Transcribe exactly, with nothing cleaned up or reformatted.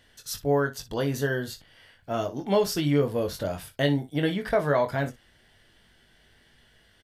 sports, Blazers, uh, mostly U of O stuff. And, you know, you cover all kinds of